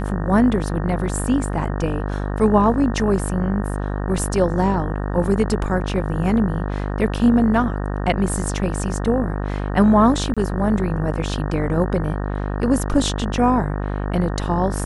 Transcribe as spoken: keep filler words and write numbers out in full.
wonders would never cease that day, for while rejoicings were still loud over the departure of the enemy, there came a knock at Missus Tracy's door, and while she was wondering whether she dared open it, it was pushed ajar, and a tall,